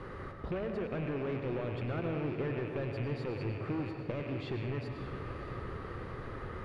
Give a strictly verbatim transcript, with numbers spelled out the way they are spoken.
Plans are underway to launch not only air defense missiles and cruise anti-ship missiles,